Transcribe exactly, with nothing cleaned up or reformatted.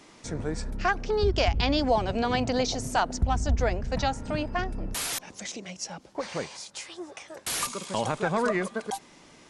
Please. How can you get any one of nine delicious subs plus a drink for just three pounds? Freshly made sub. Quickly. Drink. I'll have to hurry you.